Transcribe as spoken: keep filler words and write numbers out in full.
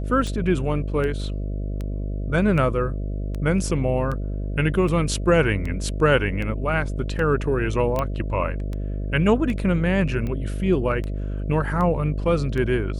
First it is one place, then another, then some more, and it goes on spreading and spreading, and at last the territory is all occupied, and nobody can imagine what you feel like, nor how unpleasant it is.